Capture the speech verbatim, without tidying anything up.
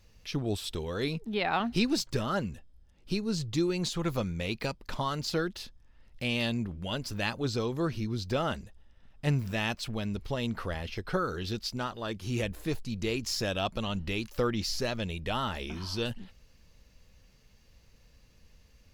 actual story. Yeah. He was done. He was doing sort of a makeup concert, and once that was over, he was done. And that's when the plane crash occurs. It's not like he had fifty dates set up, and on date thirty-seven he dies. Oh.